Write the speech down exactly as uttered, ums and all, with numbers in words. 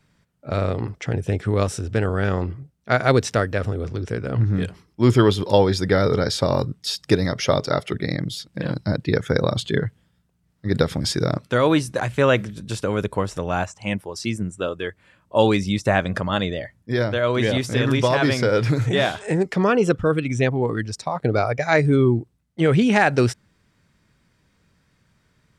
Um, trying to think who else has been around. I, I would start definitely with Luther, though. Mm-hmm. Yeah, Luther was always the guy that I saw getting up shots after games yeah. at D F A last year. I could definitely see that. They're always, I feel like just over the course of the last handful of seasons, though, they're always used to having Kamani there. Yeah. They're always yeah. used to Even at least Bobby having. Said. Yeah. And Kamani's a perfect example of what we were just talking about. A guy who, you know, he had those